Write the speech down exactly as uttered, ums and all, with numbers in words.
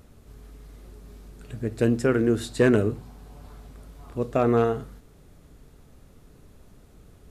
એટલે કે ચંચળ news channel પોતાના